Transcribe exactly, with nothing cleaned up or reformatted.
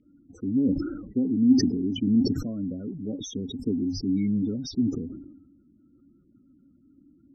for more. What we need to do is we need to find out what sort of figures the unions are asking for.